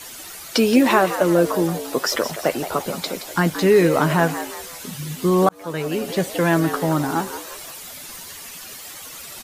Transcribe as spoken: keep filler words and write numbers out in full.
Do you have a local bookstore that you pop into? I do. I have, luckily, just around the corner,